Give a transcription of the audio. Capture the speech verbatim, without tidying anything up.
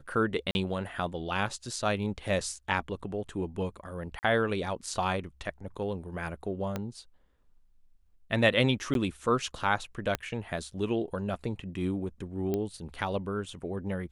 occurred to anyone how the last deciding tests applicable to a book are entirely outside of technical and grammatical ones, and that any truly first-class production has little or nothing to do with the rules and calibers of ordinary